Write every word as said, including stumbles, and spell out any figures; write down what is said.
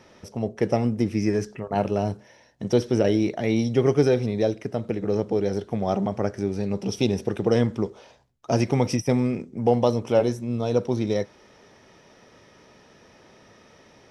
es como qué tan difícil es clonarla. Entonces, pues ahí, ahí yo creo que se definiría el qué tan peligrosa podría ser como arma para que se use en otros fines. Porque, por ejemplo, así como existen bombas nucleares, no hay la posibilidad